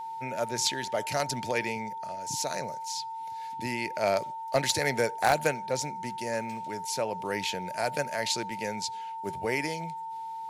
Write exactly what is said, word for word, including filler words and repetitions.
of this series by contemplating uh, silence. The uh, understanding that Advent doesn't begin with celebration. Advent actually begins with waiting